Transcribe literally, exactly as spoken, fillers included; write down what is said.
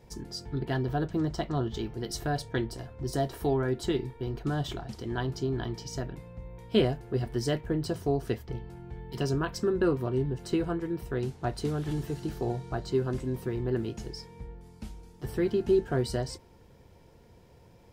and began developing the technology with its first printer, the Z four oh two, being commercialised in nineteen ninety-seven. Here we have the Z Printer four fifty. It has a maximum build volume of two hundred three by two hundred fifty-four by two hundred three millimeters. The three D P process